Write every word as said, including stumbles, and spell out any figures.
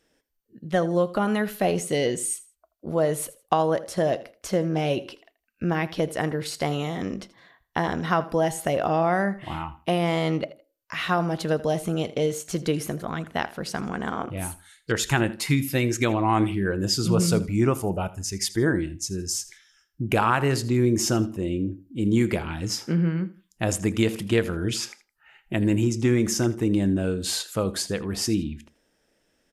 the look on their faces was all it took to make my kids understand um, how blessed they are. Wow. And how much of a blessing it is to do something like that for someone else. Yeah. There's kind of two things going on here. And this is what's mm-hmm. so beautiful about this experience is God is doing something in you guys mm-hmm. as the gift givers. And then he's doing something in those folks that received.